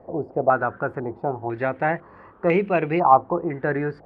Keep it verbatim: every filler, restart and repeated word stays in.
उसके बाद आपका सिलेक्शन हो जाता है। कहीं पर भी आपको इंटरव्यूज़